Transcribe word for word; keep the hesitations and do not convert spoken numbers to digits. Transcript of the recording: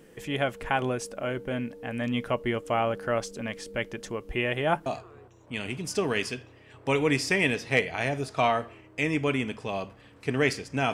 If you have Catalyst open and then you copy your file across and expect it to appear here. Uh, you know, he can still race it. But what he's saying is, hey, I have this car. Anybody in the club can race this. Now,